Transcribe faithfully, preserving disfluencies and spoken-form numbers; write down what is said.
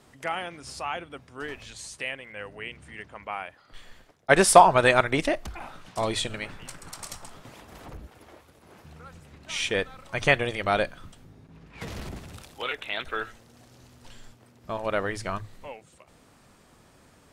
guy on the side of the bridge just standing there waiting for you to come by. I just saw him. Are they underneath it? Oh, he's shooting me. Shit. I can't do anything about it. What a camper. Oh, whatever. He's gone. Oh,